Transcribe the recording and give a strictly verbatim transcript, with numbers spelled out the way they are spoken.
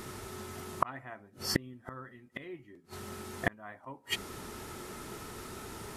I haven't seen her in ages, and I hope she...